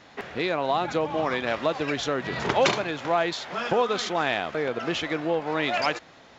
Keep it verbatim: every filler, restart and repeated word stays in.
He and Alonzo Mourning have led the resurgence. Open is Rice for the slam. The Michigan Wolverines. Right